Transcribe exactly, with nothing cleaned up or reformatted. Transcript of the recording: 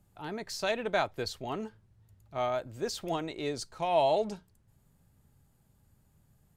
I'm excited about this one. Uh, this one is called